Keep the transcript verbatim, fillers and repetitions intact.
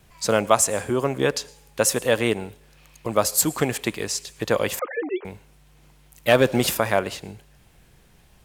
sondern was er hören wird, das wird er reden, und was zukünftig ist, wird er euch verkündigen. Er wird mich verherrlichen.